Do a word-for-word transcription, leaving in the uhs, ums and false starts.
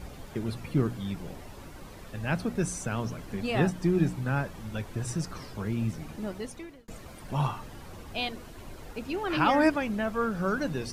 it was pure evil. And that's what this sounds like. Dude. Yeah. This dude is not, like, this is crazy. No, this dude is... Fuck. And if you want to How hear... have I never heard of this